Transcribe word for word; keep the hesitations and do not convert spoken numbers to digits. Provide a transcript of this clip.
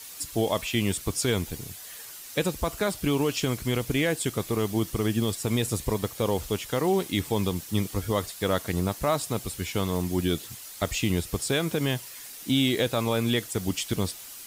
по общению с пациентами. Этот подкаст приурочен к мероприятию, которое будет проведено совместно с продокторов точка ру и фондом профилактики рака «Не напрасно», посвященным он будет общению с пациентами. И эта онлайн-лекция будет четырнадцатого